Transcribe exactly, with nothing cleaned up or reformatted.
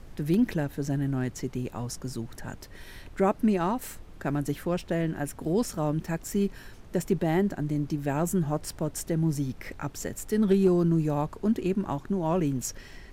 De Winkler für seine neue C D ausgesucht hat. Drop Me Off kann man sich vorstellen als Großraumtaxi, das die Band an den diversen Hotspots der Musik absetzt, in Rio, New York und eben auch New Orleans.